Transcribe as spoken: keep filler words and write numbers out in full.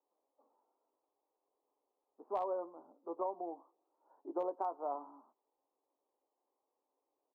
Wysłałem do domu i do lekarza